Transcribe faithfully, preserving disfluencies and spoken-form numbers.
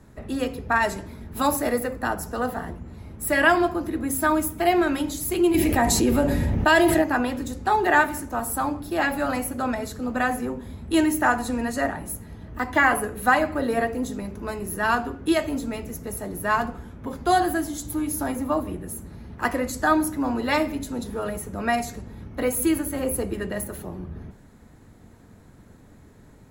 e equipagem vão ser executados pela Vale. Será uma contribuição extremamente significativa para o enfrentamento de tão grave situação que é a violência doméstica no Brasil e no estado de Minas Gerais. A casa vai acolher atendimento humanizado e atendimento especializado por todas as instituições envolvidas. Acreditamos que uma mulher vítima de violência doméstica precisa ser recebida dessa forma.